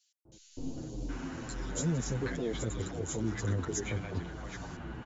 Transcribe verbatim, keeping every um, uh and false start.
Конечно, конечно, это полностью на